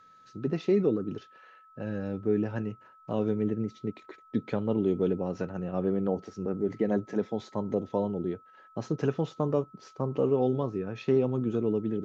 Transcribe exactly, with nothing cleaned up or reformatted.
Bir de şey de olabilir. Ee, böyle hani A V M'lerin içindeki küçük dükkanlar oluyor böyle bazen, hani A V M'nin ortasında böyle genelde telefon standları falan oluyor. Aslında telefon standart standları olmaz ya. Şey ama güzel olabilir.